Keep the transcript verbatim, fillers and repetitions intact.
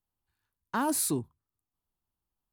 asụ